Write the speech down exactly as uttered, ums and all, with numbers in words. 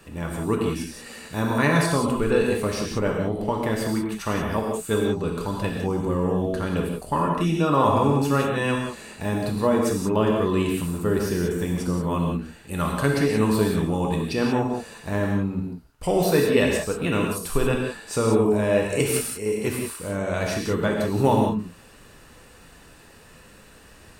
now for rookies. Um, I asked on Twitter if I should put out more podcasts a week to try and help fill the content void. We're all kind of quarantined on our homes right now, and to provide some light relief from the very serious things going on in our country and also in the world in general. Um, Paul said yes, but you know, it's Twitter, so uh, if if uh, I should go back to the one